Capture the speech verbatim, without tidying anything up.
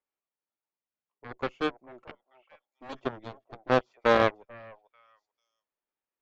Лукашенко митинги в Краснодаре.